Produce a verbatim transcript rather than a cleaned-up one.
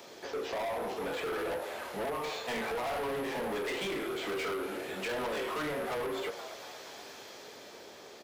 that softens the material, works in collaboration with the heaters, which are generally pre and post